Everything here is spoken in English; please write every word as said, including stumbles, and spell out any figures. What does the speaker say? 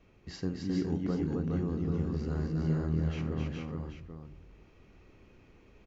Recently opened a new Lasagna restaurant.